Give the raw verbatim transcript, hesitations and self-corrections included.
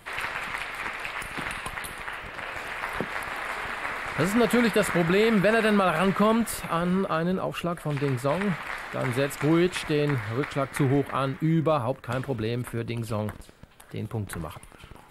Das ist natürlich das Problem, wenn er denn mal rankommt an einen Aufschlag von Ding Song, dann setzt Grujic den Rückschlag zu hoch an. Überhaupt kein Problem für Ding Song, den Punkt zu machen.